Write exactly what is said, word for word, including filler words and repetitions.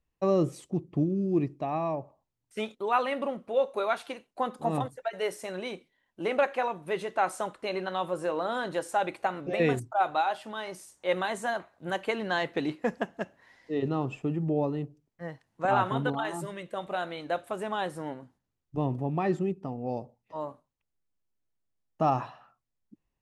aquelas esculturas e tal. Sim, lá lembra um pouco, eu acho que ele, quando- conforme Ah, você vai descendo ali, lembra aquela vegetação que tem ali na Nova Zelândia, sabe? Que tá bem mais sei, pra baixo, mas é mais a- naquele naipe ali. sei. Não, show de bola, hein? Vai Tá, lá, manda vamos mais lá. uma então pra mim. Dá pra fazer mais uma. Vamos, vamos mais um então, ó. Ó, Tá.